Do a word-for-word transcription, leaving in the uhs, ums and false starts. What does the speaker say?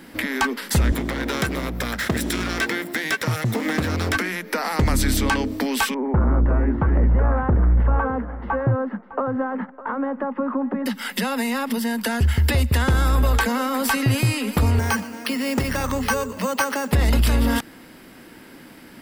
Sai com o pai das notas, mistura bebida com média no peita, mas isso no pulso. A meta foi cumprida, jovem aposentado, peitão, bocão, silicona, que vem brincar com fogo, vou tocar pele queimar.